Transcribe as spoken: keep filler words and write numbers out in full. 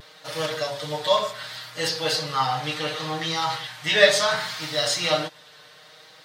del automotor es pues una microeconomía diversa y de así al